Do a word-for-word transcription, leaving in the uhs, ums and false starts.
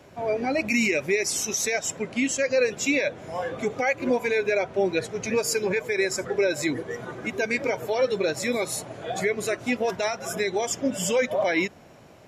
É uma alegria ver esse sucesso, porque isso é garantia que o Parque Moveleiro de Arapongas continua sendo referência para o Brasil e também para fora do Brasil. Nós tivemos aqui rodadas de negócio com dezoito países.